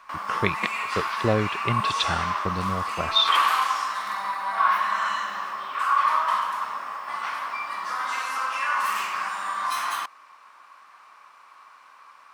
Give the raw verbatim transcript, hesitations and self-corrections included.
a creek that flowed into town from the northwest.